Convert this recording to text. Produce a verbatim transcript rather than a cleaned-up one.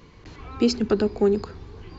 песня подоконник